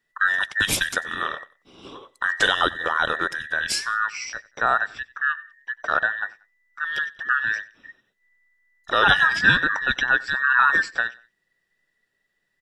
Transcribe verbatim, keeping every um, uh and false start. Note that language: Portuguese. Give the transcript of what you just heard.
Aí ele fica naquela área daqui da essência, o cara fica, caramba, muito maneiro. Cara, não sei como é que vai ser mais, tá?